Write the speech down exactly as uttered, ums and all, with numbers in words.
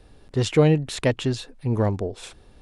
disjointed sketches and grumbles.